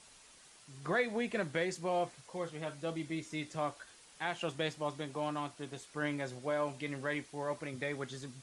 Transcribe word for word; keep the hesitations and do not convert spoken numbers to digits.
Great weekend of baseball. Of course, we have W B C talk. Astros baseball has been going on through the spring as well, getting ready for opening day, which is